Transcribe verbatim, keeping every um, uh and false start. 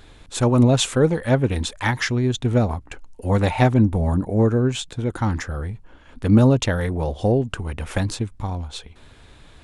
So unless further evidence actually is developed, or the heaven-born orders to the contrary, the military will hold to a defensive policy.